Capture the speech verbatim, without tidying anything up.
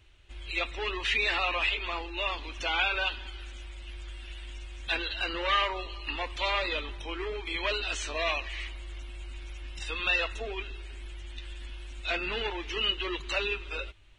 يقول فيها رحمه الله تعالى: الأنوار مطايا القلوب والأسرار. ثم يقول: النور جند القلب